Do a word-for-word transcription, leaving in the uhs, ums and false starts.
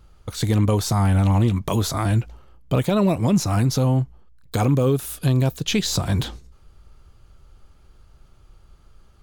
Looks to get them both signed. I don't need them both signed, but I kind of want one signed, so got them both and got the Chase signed.